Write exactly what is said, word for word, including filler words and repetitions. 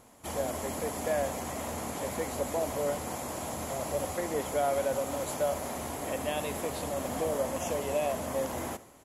Yeah, they fixed that. They fixed the bumper uh, for the previous driver that I messed up. And now they're fixing on the mirror. I'm going to show you that. And then